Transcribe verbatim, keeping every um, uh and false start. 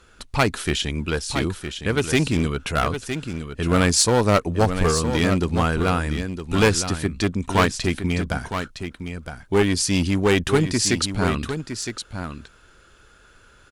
Pike fishing, bless Pike you. Fishing, Never bless thinking you. of a trout. Never thinking of a trout. And when I saw that whopper saw on the end of my line, blessed if it didn't quite take me aback. Quite take me aback. Where you see he weighed twenty-six pounds. twenty-six pounds.